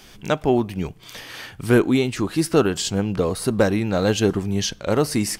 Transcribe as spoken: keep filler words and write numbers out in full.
na południu. W ujęciu historycznym do Syberii należy również rosyjski